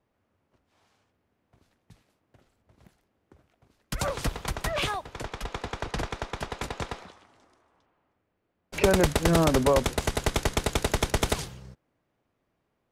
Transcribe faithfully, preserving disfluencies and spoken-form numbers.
Help! كلب يا هذا بابا.